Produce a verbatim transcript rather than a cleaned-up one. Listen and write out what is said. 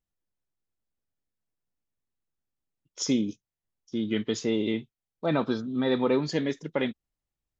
Sí, sí, yo empecé, bueno, pues me demoré un semestre para empezar